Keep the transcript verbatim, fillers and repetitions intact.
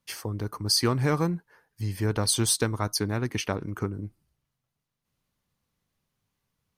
von der Kommission hören, wie wir das System rationeller gestalten können.